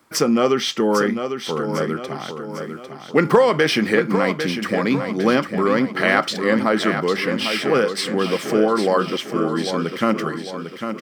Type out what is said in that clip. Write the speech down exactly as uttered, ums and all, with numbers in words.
That's another story, another story for another time. Another time. When Prohibition hit in nineteen twenty, Lemp Brewing, Pabst, Anheuser-Busch, and Schlitz were the four largest breweries in the country.